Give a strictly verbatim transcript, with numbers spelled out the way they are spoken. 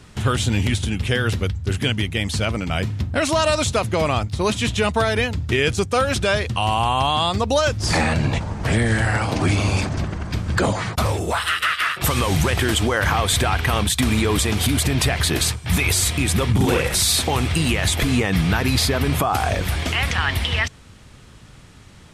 person in Houston who cares, but there's going to be a game seven tonight. There's a lot of other stuff going on, so let's just jump right in. It's a Thursday on the Blitz. And here we go. Oh, from the renters warehouse dot com studios in Houston, Texas, this is the Blitz on E S P N ninety-seven point five. And on E S P N.